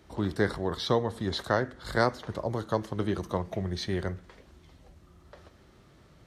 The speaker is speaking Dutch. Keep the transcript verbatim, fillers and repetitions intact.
Hoe je tegenwoordig zomaar via Skype gratis met de andere kant van de wereld kan communiceren.